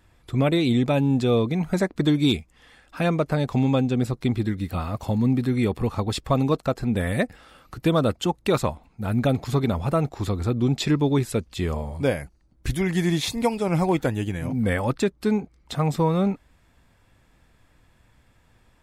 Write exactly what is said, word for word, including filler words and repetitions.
두 마리의 일반적인 회색 비둘기, 하얀 바탕에 검은 반점이 섞인 비둘기가 검은 비둘기 옆으로 가고 싶어하는 것 같은데 그때마다 쫓겨서 난간 구석이나 화단 구석에서 눈치를 보고 있었지요. 네, 비둘기들이 신경전을 하고 있다는 얘기네요. 네, 어쨌든 장소는